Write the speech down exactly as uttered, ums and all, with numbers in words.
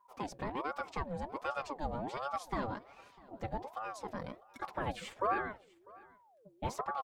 W tej sprawie no to chciałbym zapytać, dlaczego Łomża nie dostała tego dofinansowania. Odpowiedź już podałem. Jest to pani